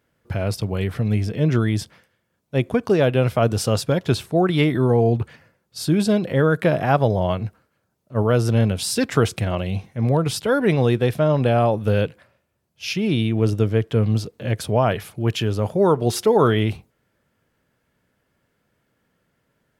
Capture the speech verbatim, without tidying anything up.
passed away from these injuries. They quickly identified the suspect as forty-eight-year-old Susan Erica Avalon, a resident of Citrus County, and more disturbingly, they found out that she was the victim's ex-wife, which is a horrible story.